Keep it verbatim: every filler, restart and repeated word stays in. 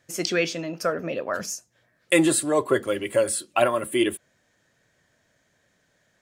situation and sort of made it worse. And just real quickly, because I don't want to feed a